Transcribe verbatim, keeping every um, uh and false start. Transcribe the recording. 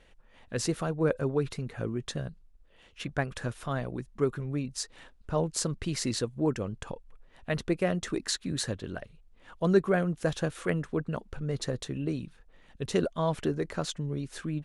as if I were awaiting her return. She banked her fire with broken reeds, piled some pieces of wood on top, and began to excuse her delay, on the ground that her friend would not permit her to leave until after the customary three